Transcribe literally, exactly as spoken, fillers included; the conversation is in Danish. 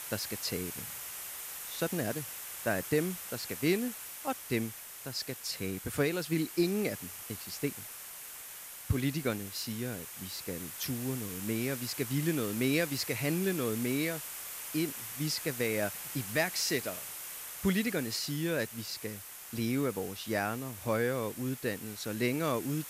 der skal tabe. Sådan er det. Der er dem, der skal vinde, og dem, der skal tabe. For ellers ville ingen af dem eksistere. Politikerne siger, at vi skal ture noget mere, vi skal ville noget mere, vi skal handle noget mere ind, vi skal være iværksættere. Politikerne siger, at vi skal leve af vores hjerner, højere uddannelser, længere